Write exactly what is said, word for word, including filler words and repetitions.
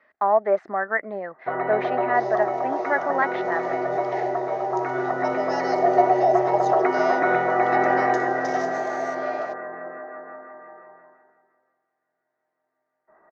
All this Margaret knew, though she had but a faint recollection of it.